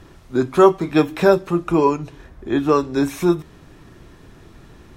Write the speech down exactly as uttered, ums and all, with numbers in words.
The Tropic of Capricorn is on the southern